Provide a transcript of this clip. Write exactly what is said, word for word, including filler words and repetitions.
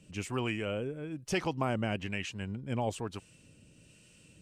Just really uh, tickled my imagination in, in all sorts of